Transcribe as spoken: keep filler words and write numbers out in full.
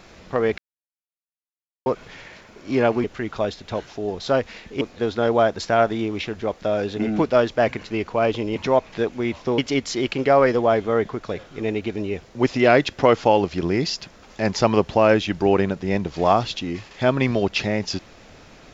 probably a you know, we're pretty close to top four. So it, there was no way at the start of the year we should have dropped those. And mm. you put those back into the equation, you dropped that we thought it's, it's, it can go either way very quickly in any given year. With the age profile of your list and some of the players you brought in at the end of last year, how many more chances